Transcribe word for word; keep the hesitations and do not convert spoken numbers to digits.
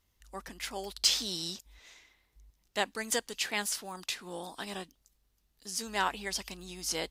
or Control T. That brings up the transform tool. I'm going to zoom out here so I can use it.